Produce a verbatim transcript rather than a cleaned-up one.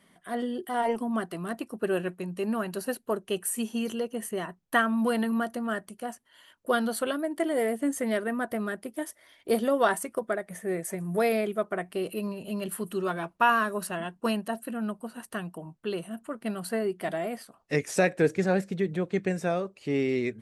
al- a algo matemático, pero de repente no. Entonces, ¿por qué exigirle que sea tan bueno en matemáticas cuando solamente le debes de enseñar de matemáticas? Es lo básico para que se desenvuelva, para que en, en el futuro haga pagos, haga cuentas, pero no cosas tan complejas porque no se dedicará a eso. Exacto, es que sabes que yo, yo que he pensado que